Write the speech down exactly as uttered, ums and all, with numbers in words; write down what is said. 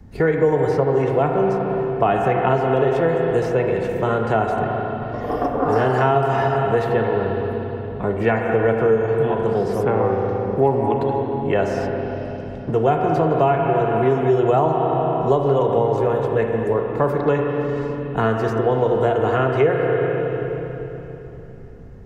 Here I go with some of these weapons, but I think as a miniature, this thing is fantastic. We then have this gentleman, our Jack the Ripper yeah, of the Volsung world. Wormwood. Yes. The weapons on the back went really, really well. Lovely little ball joints, make them work perfectly. And just the one little bit of the hand here.